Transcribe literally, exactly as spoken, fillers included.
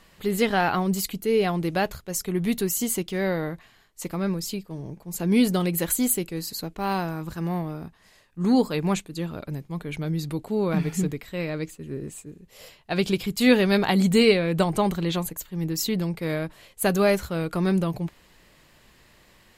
plaisir à, à en discuter et à en débattre, parce que le but aussi, c'est que euh, c'est quand même aussi qu'on, qu'on s'amuse dans l'exercice et que ce soit pas euh, vraiment euh, lourd. Et moi, je peux dire euh, honnêtement que je m'amuse beaucoup avec ce décret, avec, ce, ce, avec l'écriture et même à l'idée euh, d'entendre les gens s'exprimer dessus. Donc, euh, ça doit être euh, quand même d'un compromis.